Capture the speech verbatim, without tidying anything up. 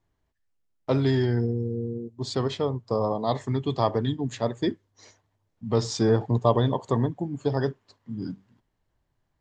قال لي بص يا باشا، انت انا عارف ان انتوا تعبانين ومش عارف ايه، بس احنا تعبانين اكتر منكم وفي حاجات